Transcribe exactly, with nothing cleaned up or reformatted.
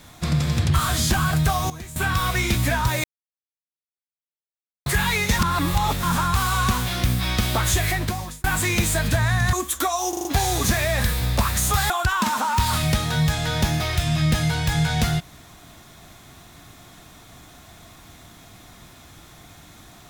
A žartou zdraví kraj, krajina mohá, pak všechen kouř srazí se v prudkou bouři, pak sledonáha.